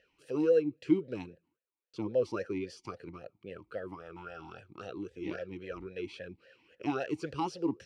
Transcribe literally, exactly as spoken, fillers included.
feeling tube man. So most likely he's talking about, you know, Garvine, uh, Lithia, maybe AutoNation. Uh, it's impossible to